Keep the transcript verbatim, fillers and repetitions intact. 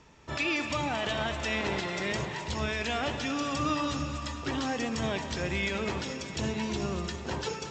की बारातें ओए राजू प्यार ना करियो करियो